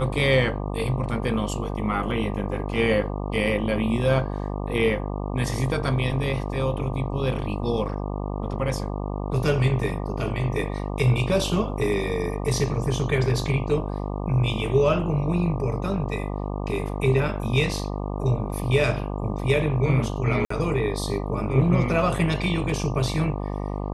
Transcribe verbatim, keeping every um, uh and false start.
Creo que es importante no subestimarla y entender que, que la vida eh, necesita también de este otro tipo de rigor, ¿no te parece? Totalmente, totalmente. En mi caso, eh, ese proceso que has descrito me llevó a algo muy importante, que era y es confiar, confiar en buenos mm. colaboradores. Eh, cuando mm-hmm. uno trabaja en aquello que es su pasión,